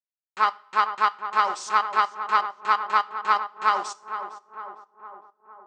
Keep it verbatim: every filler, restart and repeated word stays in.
House, house, house, house, house, house, house, house.